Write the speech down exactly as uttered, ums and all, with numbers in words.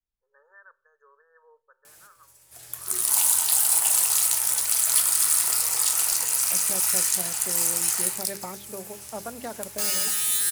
नहीं यार, अपने जो भी वो बंदे हैं ना हम। अच्छा अच्छा अच्छा, तो ये सारे पांच लोगों अपन क्या करते हैं भाई?